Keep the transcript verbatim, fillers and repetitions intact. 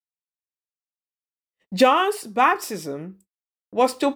John's baptism was to